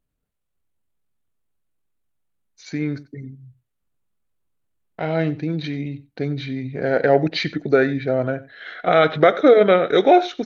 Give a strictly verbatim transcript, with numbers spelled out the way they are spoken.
Sim, sim. Ah, entendi, entendi. É, é algo típico daí já, né? Ah, que bacana. Eu gosto de